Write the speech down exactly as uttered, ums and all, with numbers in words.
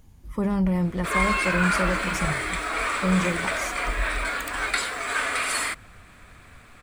fueron reemplazados por un solo personaje, Angel Dust.